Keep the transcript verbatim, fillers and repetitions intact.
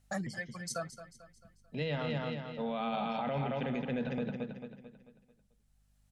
الاهلي زي كل سنه. ليه يا عم؟ هو حرام الفرق التانية تاخد؟